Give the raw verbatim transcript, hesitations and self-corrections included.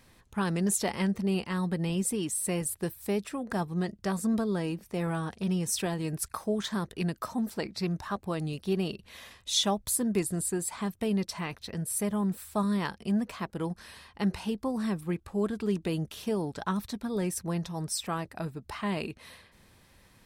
Prime Minister Anthony Albanese says the federal government doesn't believe there are any Australians caught up in a conflict in Papua New Guinea. Shops and businesses have been attacked and set on fire in the capital, and people have reportedly been killed after police went on strike over pay.